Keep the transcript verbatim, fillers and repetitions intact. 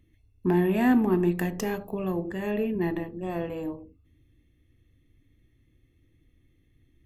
Mariamu amekataa kula ugali na dagaa leo.